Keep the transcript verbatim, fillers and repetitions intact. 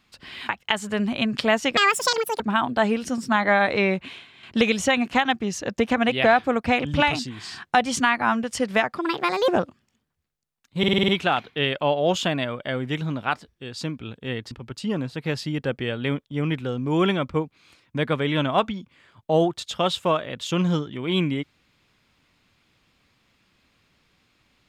Altså den, en klassiker i København, der hele tiden snakker øh, legalisering af cannabis. At det kan man ikke ja, gøre på lokal plan. Præcis. Og de snakker om det til et hver kommunalvalg alligevel. Helt, helt klart. Øh, og årsagen er jo, er jo i virkeligheden ret øh, simpel. Øh, til på partierne, så kan jeg sige, at der bliver lav, jævnligt lavet målinger på, hvad går vælgerne op i. Og til trods for, at sundhed jo egentlig ikke